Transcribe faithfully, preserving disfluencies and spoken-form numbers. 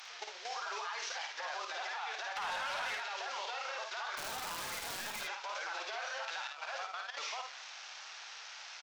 الجمهور له عايز اهداف. لا لا لا المدرب لا المدرب لا